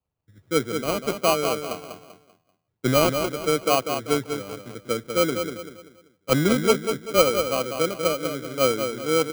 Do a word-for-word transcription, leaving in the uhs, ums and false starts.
这是哪个大热场？是哪个的大大热场？是的，是的。And this is the third, the Democrat is